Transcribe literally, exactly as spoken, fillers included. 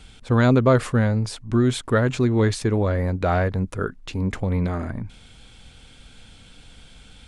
Surrounded by friends, Bruce gradually wasted away and died in thirteen twenty-nine.